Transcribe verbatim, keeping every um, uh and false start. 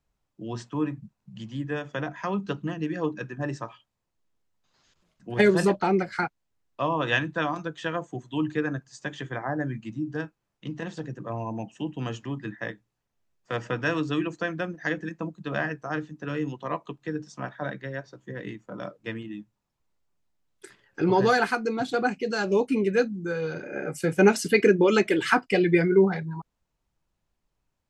وستوري جديده، فلا حاول تقنعني بيها وتقدمها لي صح ايوه وتخلي. بالظبط، عندك حق. اه يعني انت لو عندك شغف وفضول كده انك تستكشف العالم الجديد ده، انت نفسك هتبقى مبسوط ومشدود للحاجه. ف- فده ذا ويل اوف تايم ده من الحاجات اللي انت ممكن تبقى قاعد عارف انت لو ايه مترقب كده تسمع الحلقه الجايه يحصل فيها ايه، فلا جميل يعني. وكان الموضوع الى حد ما شبه كده ذا ووكينج ديد، في في نفس فكره، بقول لك الحبكه اللي بيعملوها يعني.